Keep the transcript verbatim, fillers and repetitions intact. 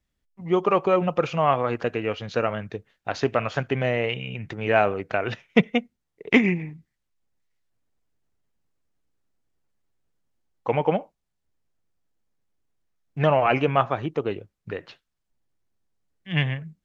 Yo creo que es una persona más bajita que yo, sinceramente. Así, para no sentirme intimidado y tal. ¿Cómo, cómo? No, no, alguien más bajito que yo, de hecho. Ujú.